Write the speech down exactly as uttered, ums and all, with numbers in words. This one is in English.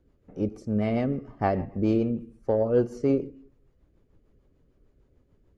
its name had been falsely